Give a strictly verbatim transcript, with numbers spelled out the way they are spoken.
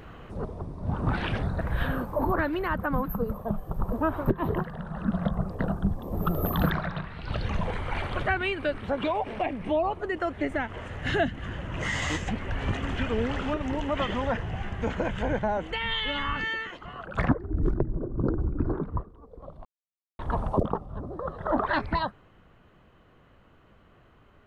ほら、みんな頭薄い。多分いいのと、さ、今日おっぱいボロッとで撮ってさ。ちょっと、まだ、まだ動画、動画撮るな。